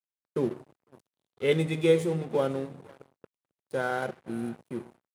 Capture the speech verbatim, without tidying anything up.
Two. એની જગ્યાએ શું મૂકવાનું? ચાર પી ક્યુ.